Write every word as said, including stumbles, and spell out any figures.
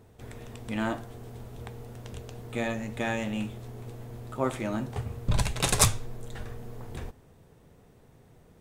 You're not got, got any core feeling.